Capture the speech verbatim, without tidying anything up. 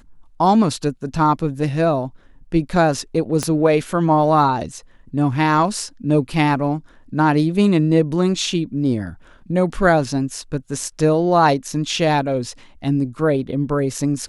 almost at the top of the hill, because it was away from all eyes. No house, no cattle, not even a nibbling sheep near, no presence but the still lights and shadows and the great embracing sky.